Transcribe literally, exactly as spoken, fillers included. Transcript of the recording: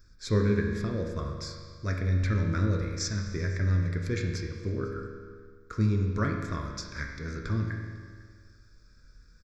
Sordid and foul thoughts, like an internal malady, sap the economic efficiency of the worker. Clean, bright thoughts act as a tonic.